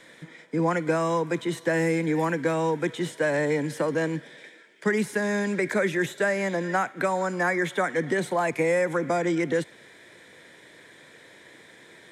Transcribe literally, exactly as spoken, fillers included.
You want to go, but you stay, and you want to go, but you stay. And so then pretty soon, because you're staying and not going, now you're starting to dislike everybody you dis-